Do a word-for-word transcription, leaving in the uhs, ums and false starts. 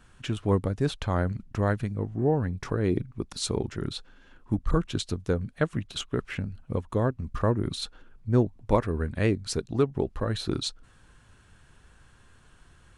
which were by this time driving a roaring trade with the soldiers, who purchased of them every description of garden produce, milk, butter, and eggs at liberal prices.